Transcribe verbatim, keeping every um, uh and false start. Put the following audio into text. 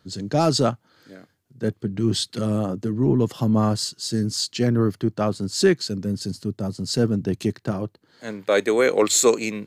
was in Gaza, yeah. that produced uh, the rule of Hamas since January of two thousand six, and then since two thousand seven they kicked out. And by the way, also in